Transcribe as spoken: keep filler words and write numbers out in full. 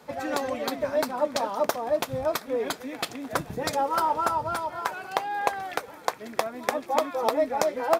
Venga, apa, apa, ese, ese. Venga, va, va, va, va. Venga, venga, venga, venga.